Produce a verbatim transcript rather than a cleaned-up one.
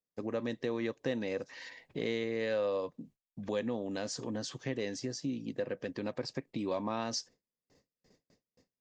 seguramente voy a obtener, eh, bueno, unas, unas sugerencias y, y de repente una perspectiva más